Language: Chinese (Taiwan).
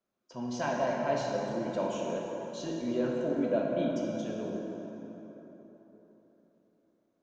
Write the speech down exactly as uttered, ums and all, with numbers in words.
从下一代开始的族语教学，是语言复育的必经之路。